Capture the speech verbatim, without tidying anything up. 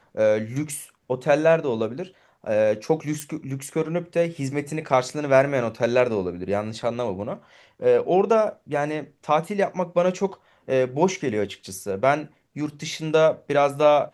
E, lüks oteller de olabilir. E, çok lüks, lüks görünüp de hizmetini karşılığını vermeyen oteller de olabilir. Yanlış anlama bunu. E, orada yani tatil yapmak bana çok e, boş geliyor açıkçası. Ben yurt dışında biraz daha